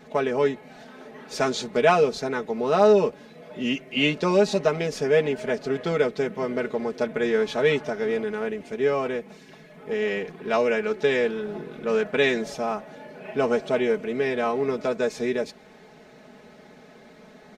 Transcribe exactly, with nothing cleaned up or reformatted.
cuales hoy se han superado, se han acomodado, y, y todo eso también se ve en infraestructura. Ustedes pueden ver cómo está el predio de Bellavista, que vienen a ver inferiores, eh, la obra del hotel, lo de prensa, los vestuarios de primera. Uno trata de seguir así.